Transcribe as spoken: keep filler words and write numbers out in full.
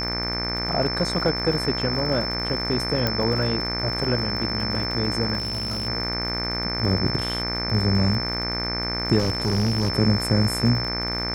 Arka sokakları seçiyorum ama çok da istemiyorum. Dolunay'ı hatırlamıyorum, bilmiyorum, belki de izlemedim ondan dolayı. Olabilir. O zaman diğer turumuz Vatanım Sensin.